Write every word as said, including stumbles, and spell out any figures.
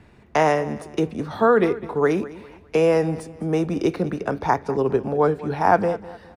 And if you've heard it, great. And maybe it can be unpacked a little bit more. If you haven't,